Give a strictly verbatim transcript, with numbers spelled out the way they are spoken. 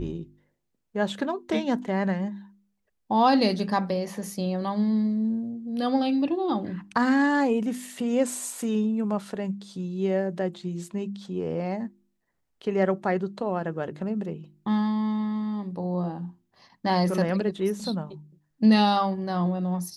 E, e acho que não tem até, né? Olha, de cabeça, assim, eu não, não lembro, não. Ah, ele fez sim uma franquia da Disney que é que ele era o pai do Thor, agora que eu lembrei. Ah, boa. Não, Tu essa daí lembra eu disso ou não? assisti. Não, não, eu não assisti.